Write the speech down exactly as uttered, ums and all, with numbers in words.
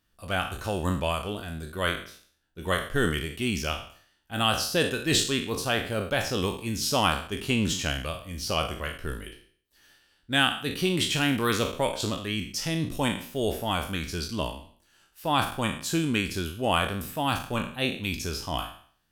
about the Qumran Bible and the Great, the Great Pyramid at Giza, and I said that this week we'll take a better look inside the King's Chamber, inside the Great Pyramid. Now, the King's Chamber is approximately ten point four five metres long, five point two metres wide and five point eight metres high.